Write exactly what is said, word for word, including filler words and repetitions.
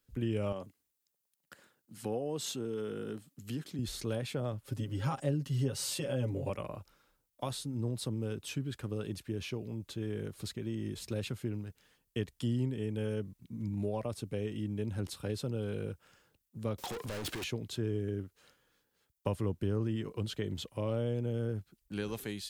bliver vores øh, virkelige slasher, fordi vi har alle de her seriemordere, også nogen, som øh, typisk har været inspiration til forskellige slasherfilm. Ed Gein, en øh, morder tilbage i nitten halvtredserne, var, var inspiration til Buffalo Bill i Ondskabens øjne. Leatherface